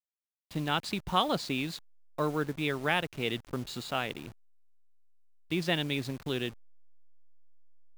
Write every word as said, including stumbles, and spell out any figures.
to Nazi policies or were to be eradicated from society. These enemies included